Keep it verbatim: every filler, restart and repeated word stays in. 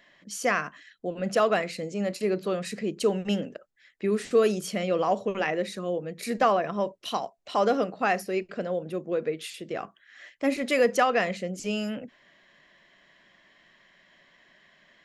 下，我们交感神经的这个作用是可以救命的。比如说以前有老虎来的时候，我们知道了，然后跑跑得很快，所以可能我们就不会被吃掉。但是这个交感神经